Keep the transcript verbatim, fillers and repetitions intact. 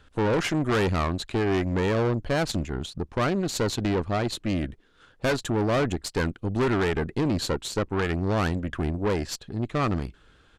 For ocean greyhounds carrying mail and passengers, the prime necessity of high speed has to a large extent obliterated any such separating line between waste and economy.